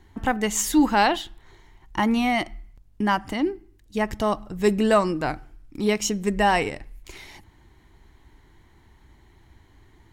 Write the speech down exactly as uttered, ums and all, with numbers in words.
naprawdę słuchasz, a nie na tym, jak to wygląda i jak się wydaje.